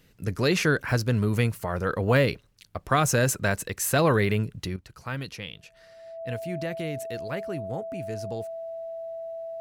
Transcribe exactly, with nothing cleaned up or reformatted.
the glacier has been moving farther away, a process that's accelerating due to climate change. In a few decades, it likely won't be visible